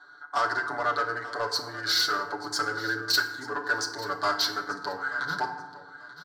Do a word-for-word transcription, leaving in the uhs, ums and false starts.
a kde Komora Danielík pracují již, pokud se nemýlím, třetím rokem spolu natáčíme tento pod